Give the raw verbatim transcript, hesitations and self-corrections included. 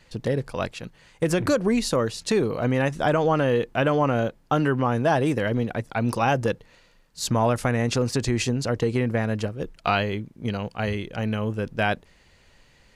So data collection. It's a good resource too. I mean, I I don't want to I don't want to undermine that either. I mean, I, I'm glad that smaller financial institutions are taking advantage of it. I you know I I know that that